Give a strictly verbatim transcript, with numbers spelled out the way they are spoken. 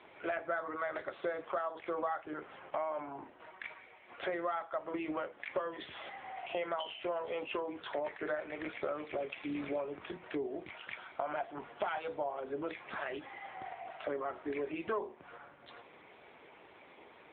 last battle tonight, like I said, crowd was still rocking. Um, Tay-Rock, I believe, went first. Came out strong intro. He talked to that nigga first like he wanted to do. I'm at some fire bars. It was tight. Tay-Rock did what he do.